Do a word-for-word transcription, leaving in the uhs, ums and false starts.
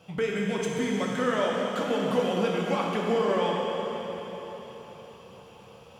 Baby, won't you be my girl? Come on, girl, let me rock your world.